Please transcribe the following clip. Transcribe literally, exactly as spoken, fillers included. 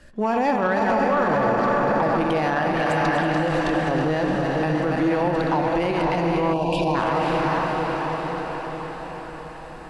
Whatever in the world, I began as he lifted the lid and revealed a big and rural cat.